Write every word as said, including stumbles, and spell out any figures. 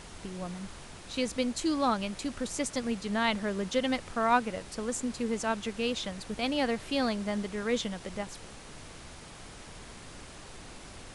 the woman. She has been too long and too persistently denied her legitimate prerogative to listen to his objurgations with any other feeling than the derision of the desperate.